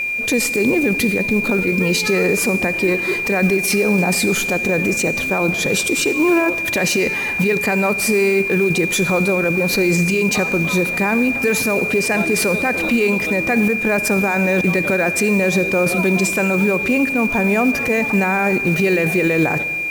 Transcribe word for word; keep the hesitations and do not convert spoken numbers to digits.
Czystej. Nie wiem, czy w jakimkolwiek mieście są takie tradycje. U nas już ta tradycja trwa od sześciu siedmiu lat. W czasie Wielkanocy ludzie przychodzą, robią sobie zdjęcia pod drzewkami. Zresztą piesanki są tak piękne, tak wypracowane i dekoracyjne, że to będzie stanowiło piękną pamiątkę na wiele, wiele lat.